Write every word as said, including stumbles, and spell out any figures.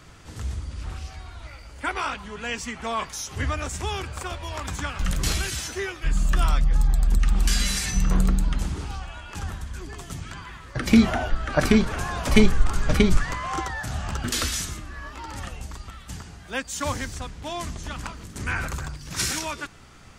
Come on, you lazy dogs! We've an assault Zaborja! Let's kill this slug! A T! A T! A T! A T! Let's show him some Borgia! Madam! You want to